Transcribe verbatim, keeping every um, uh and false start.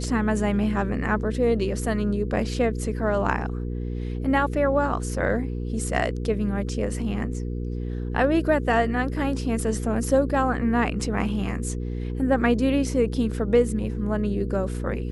time as I may have an opportunity of sending you by ship to Carlisle. And now farewell, sir, he said, giving Ortia his hand. I regret that an unkind chance has thrown so gallant a knight into my hands, and that my duty to the king forbids me from letting you go free.